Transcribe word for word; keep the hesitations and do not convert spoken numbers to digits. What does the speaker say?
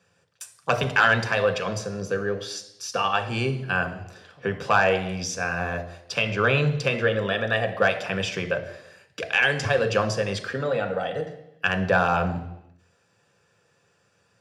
I think Aaron Taylor-Johnson's the real star here, um, who plays uh, Tangerine. Tangerine and Lemon, they had great chemistry, but Aaron Taylor-Johnson is criminally underrated. And um,